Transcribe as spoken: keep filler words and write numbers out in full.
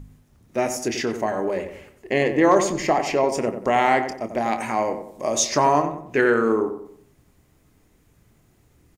That's the surefire way. And there are some shot shells that have bragged about how uh, strong their